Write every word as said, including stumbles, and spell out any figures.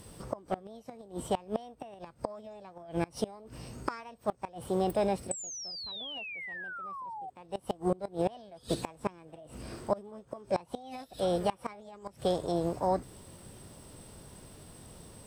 compromisos inicialmente del apoyo de la gobernación para el fortalecimiento de nuestro sector salud, especialmente nuestro hospital de segundo nivel, el Hospital San Andrés. Hoy muy complacidos, eh, ya sabíamos que en otro